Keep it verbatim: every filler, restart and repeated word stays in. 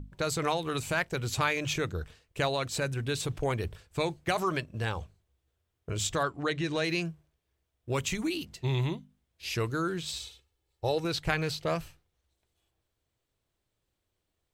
doesn't alter the fact that it's high in sugar. Kellogg said they're disappointed. Folk, government now going to start regulating what you eat. Mm-hmm. Sugars, all this kind of stuff.